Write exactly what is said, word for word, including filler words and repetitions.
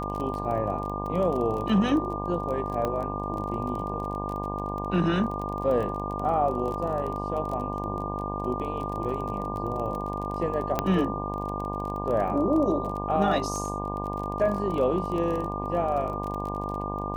出差啦，因为我是回台湾普丁役的。嗯哼。对啊，我在消防署服兵役服了一年之后，现在刚退伍。嗯、对啊。哦、啊、，nice。但是有一些比较